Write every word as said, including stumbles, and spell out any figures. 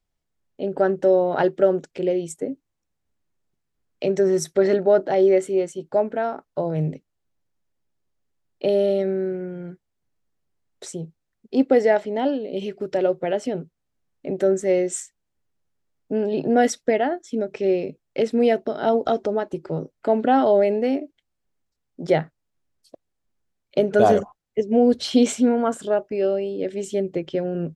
en cuanto al prompt que le diste. Entonces, pues el bot ahí decide si compra o vende. Em, sí. Y pues ya al final ejecuta la operación. Entonces, n- no espera, sino que es muy auto- au- automático. Compra o vende ya. Entonces, Claro. es muchísimo más rápido y eficiente que un